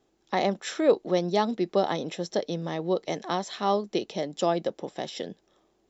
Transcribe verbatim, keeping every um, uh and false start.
I am thrilled when young people are interested in my work and ask how they can join the profession